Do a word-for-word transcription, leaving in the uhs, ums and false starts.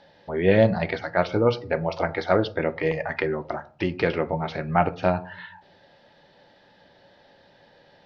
Muy bien, hay que sacárselos y demuestran que sabes, pero que a que lo practiques, lo pongas en marcha.